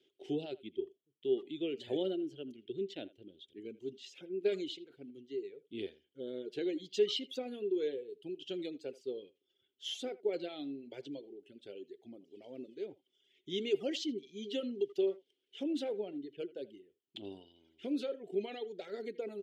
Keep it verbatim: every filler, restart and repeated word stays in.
구하기도 또 이걸 자원하는 사람들도 흔치 않다면서요. 이건 문제, 상당히 심각한 문제예요. 예. 어, 제가 이천십사 년도에 동두천 경찰서 수사과장 마지막으로 경찰을 이제 그만두고 나왔는데요. 이미 훨씬 이전부터 형사 구하는 게 별따기예요. 어. 형사를 고만하고 나가겠다는